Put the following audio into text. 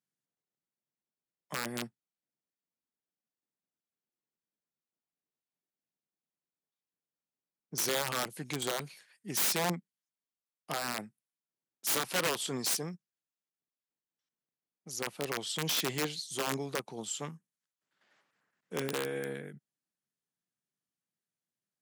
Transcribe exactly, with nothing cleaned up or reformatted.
Hı hı. Z harfi güzel. İsim aynen. Zafer olsun isim. Zafer olsun. Şehir Zonguldak olsun. Eee